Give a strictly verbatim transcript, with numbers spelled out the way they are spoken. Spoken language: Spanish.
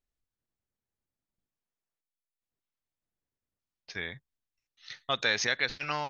Sí. No, te decía que eso no,